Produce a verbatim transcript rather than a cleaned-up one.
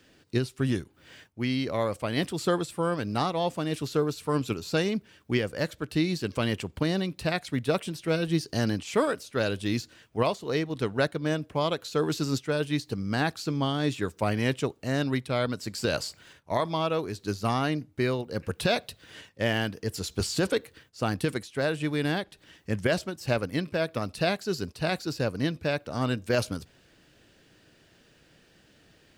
is for you. We are a financial service firm, and not all financial service firms are the same. We have expertise in financial planning, tax reduction strategies, and insurance strategies. We're also able to recommend products, services, and strategies to maximize your financial and retirement success. Our motto is design, build, and protect, and it's a specific scientific strategy we enact. Investments have an impact on taxes, and taxes have an impact on investments.